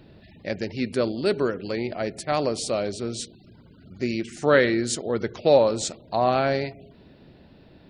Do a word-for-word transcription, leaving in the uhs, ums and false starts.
And then he deliberately italicizes the phrase or the clause, I